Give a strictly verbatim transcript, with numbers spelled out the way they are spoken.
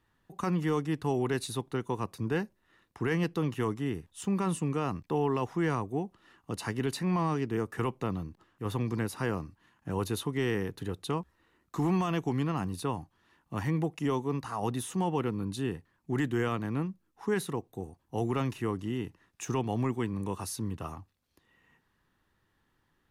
행복한 기억이 더 오래 지속될 것 같은데 불행했던 기억이 순간순간 떠올라 후회하고 어, 자기를 책망하게 되어 괴롭다는 여성분의 사연 어제 소개해드렸죠. 그분만의 고민은 아니죠. 어, 행복 기억은 다 어디 숨어버렸는지 우리 뇌 안에는 후회스럽고 억울한 기억이 주로 머물고 있는 것 같습니다.